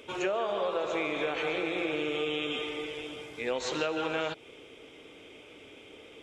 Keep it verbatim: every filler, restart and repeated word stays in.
الفجار لفي جحيم يصلونها